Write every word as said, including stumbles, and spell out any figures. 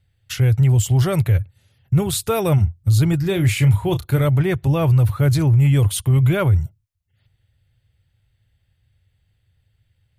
от него служанка, на усталом, замедляющем ход корабле плавно входил в Нью-Йоркскую гавань,